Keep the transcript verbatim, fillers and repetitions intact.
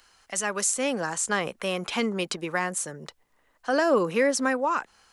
As I was saying last night, they intend me to be ransomed. Hello, here is my watch.